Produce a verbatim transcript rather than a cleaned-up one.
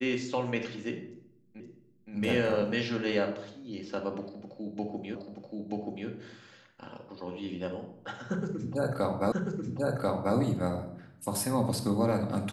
sans le maîtriser. Mais, euh, D'accord. mais je l'ai appris et ça va beaucoup, beaucoup, beaucoup mieux, beaucoup, beaucoup, beaucoup mieux. Euh, aujourd'hui, évidemment. D'accord, bah, d'accord, bah oui, bah, forcément, parce que voilà, un